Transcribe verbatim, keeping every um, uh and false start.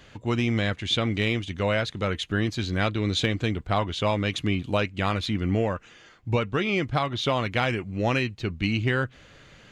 with him after some games to go ask about experiences, and now doing the same thing to Pau Gasol makes me like Giannis even more. But bringing in Pau Gasol and a guy that wanted to be here,